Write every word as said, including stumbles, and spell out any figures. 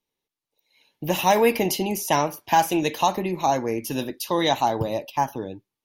The highway continues south, passing the Kakadu Highway to the Victoria Highway at Katherine.